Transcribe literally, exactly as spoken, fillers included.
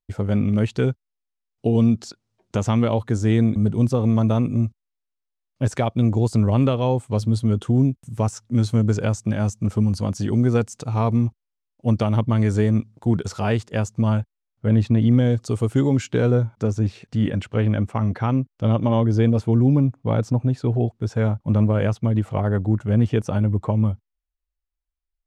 verwenden möchte. Und das haben wir auch gesehen mit unseren Mandanten. Es gab einen großen Run darauf, was müssen wir tun, was müssen wir bis erster erster fünfundzwanzig umgesetzt haben. Und dann hat man gesehen, gut, es reicht erstmal, wenn ich eine E-Mail zur Verfügung stelle, dass ich die entsprechend empfangen kann. Dann hat man auch gesehen, das Volumen war jetzt noch nicht so hoch bisher. Und dann war erstmal die Frage, gut, wenn ich jetzt eine bekomme,